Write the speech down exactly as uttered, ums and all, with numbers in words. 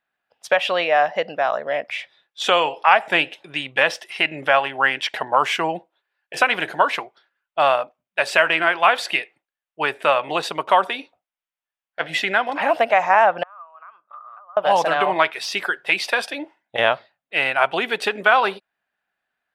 especially uh, Hidden Valley Ranch. So I think the best Hidden Valley Ranch commercial, it's not even a commercial, uh, that Saturday Night Live skit with uh, Melissa McCarthy. Have you seen that one? I don't think I have, no. And I'm, I love oh, S N L. They're doing like a secret taste testing? Yeah. And I believe it's Hidden Valley.